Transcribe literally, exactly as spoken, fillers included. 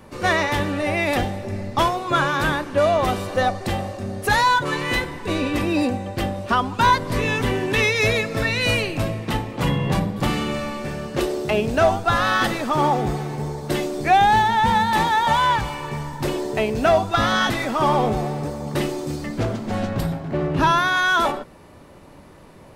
Standing on my doorstep, telling me how much you need me. Ain't nobody home, girl, ain't nobody home.